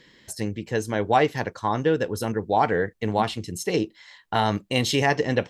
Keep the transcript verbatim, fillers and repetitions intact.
because my wife had a condo that was underwater in Washington State, um, and she had to end up